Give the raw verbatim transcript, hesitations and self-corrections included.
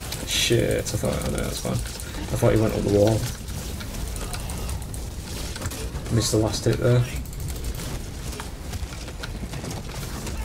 Shit, I thought, oh no, that's fine. I thought he went up the wall. Missed the last hit there.